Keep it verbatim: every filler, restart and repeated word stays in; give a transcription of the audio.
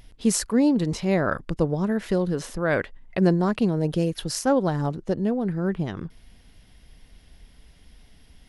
He screamed in terror, but the water filled his throat, and the knocking on the gates was so loud that no one heard him.